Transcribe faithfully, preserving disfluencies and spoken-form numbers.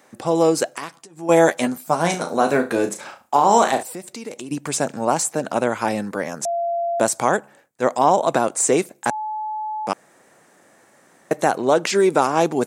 polos, activewear, and fine leather goods, all at fifty to eighty percent less than other high-end brands. Best part? They're all about safe. Get that luxury vibe with